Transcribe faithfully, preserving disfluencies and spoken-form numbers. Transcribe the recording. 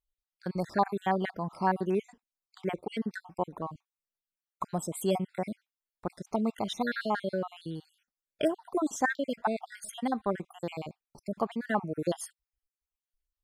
donde Harry habla con Hagrid y le cuenta un poco cómo se siente, porque está muy callado y es un mensaje que va a la escena porque está comiendo una hamburguesa.